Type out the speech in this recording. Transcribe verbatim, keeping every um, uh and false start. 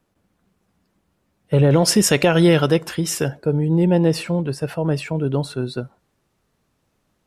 Elle a lancé sa carrière d'actrice comme une émanation de sa formation de danseuse.